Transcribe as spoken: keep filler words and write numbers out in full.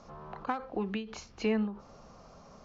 как убить стену